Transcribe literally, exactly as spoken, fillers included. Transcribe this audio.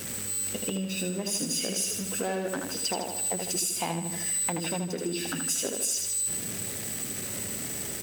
The inflorescences grow at the top of the stem and from the leaf axils.